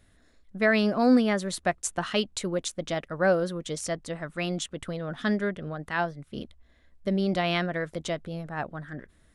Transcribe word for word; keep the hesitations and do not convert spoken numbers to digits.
varying only as respects the height to which the jet arose, which is said to have ranged between one hundred and one thousand feet, the mean diameter of the jet being about one hundred.